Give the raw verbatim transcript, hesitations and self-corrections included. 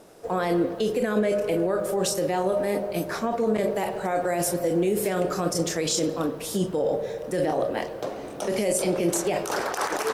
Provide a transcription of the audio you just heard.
on economic and workforce development and complement that progress with a newfound concentration on people development. Because in, yeah.